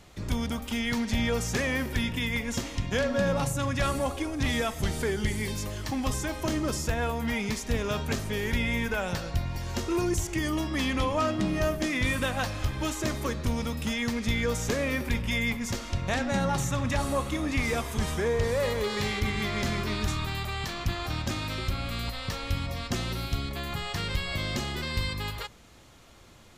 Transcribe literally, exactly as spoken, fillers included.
Tudo que um dia eu sempre quis, revelação de amor que um dia fui feliz. Você foi meu céu, minha estrela preferida, luz que iluminou a minha vida. Você foi tudo que um dia eu sempre quis, revelação de amor que um dia fui feliz.